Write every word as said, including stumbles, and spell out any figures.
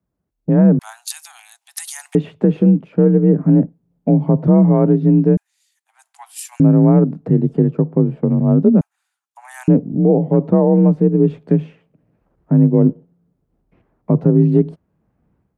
Yani bence de öyle. Bir de yani Beşiktaş'ın şöyle bir hani o hata haricinde evet pozisyonları vardı. Tehlikeli çok pozisyonu vardı da. Ama yani bu hata olmasaydı Beşiktaş hani gol atabilecek